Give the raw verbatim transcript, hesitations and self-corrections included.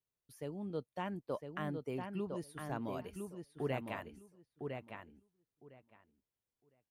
segundo tanto segundo ante el club de sus amores, Huracán, Huracán, Huracán.